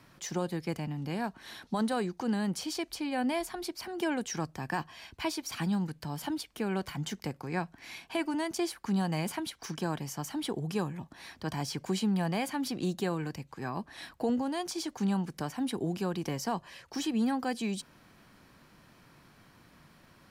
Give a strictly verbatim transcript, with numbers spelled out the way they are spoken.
줄어들게 되는데요. 먼저 육군은 칠십칠 년에 삼십삼 개월로 줄었다가 팔십사 년부터 삼십 개월로 단축됐고요. 해군은 칠십구 년에 삼십구 개월에서 삼십오 개월로 또 다시 구십 년에 삼십이 개월로 됐고요. 공군은 칠십구 년부터 삼십오 개월이 돼서 구십이 년까지 유지